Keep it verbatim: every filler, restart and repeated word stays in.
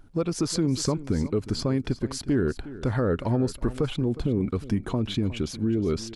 Let us assume something of the scientific spirit, the hard, almost professional tone of the conscientious realist.